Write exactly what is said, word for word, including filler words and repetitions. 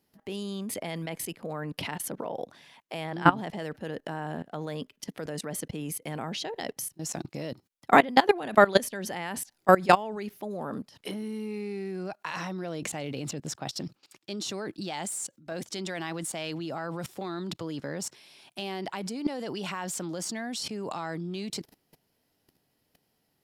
beans and Mexicorn casserole. And mm. I'll have Heather put a, uh, a link to, for those recipes in our show notes. That sounds good. All right, another one of our listeners asked, are y'all reformed? Ooh, I'm really excited to answer this question. In short, yes, both Ginger and I would say we are reformed believers. And I do know that we have some listeners who are new to